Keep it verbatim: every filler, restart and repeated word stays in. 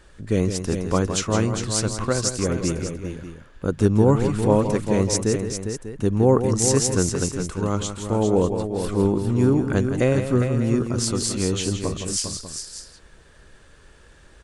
against it by trying to suppress the idea. But the more he fought against it, the more insistently it rushed forward through new and ever new association paths.